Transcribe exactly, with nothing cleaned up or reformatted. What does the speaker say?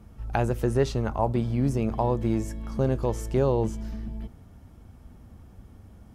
As a physician, I'll be using all of these clinical skills